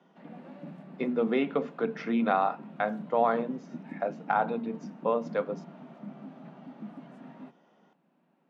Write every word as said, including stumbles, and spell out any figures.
In the wake of Katrina, Antoine's has added its first ever